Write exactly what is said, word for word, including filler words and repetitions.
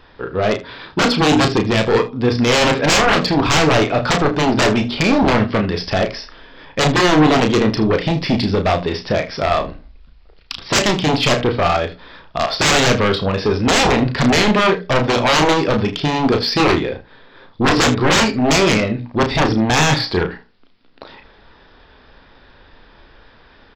right? Let's read this example, this narrative, and I want to highlight a couple of things that we can learn from this text, and then we're going to get into what he teaches about this text. Um, Second Kings chapter five, uh, starting at verse one, it says, Naaman, commander of the army of the king of Syria, was a great man with his master.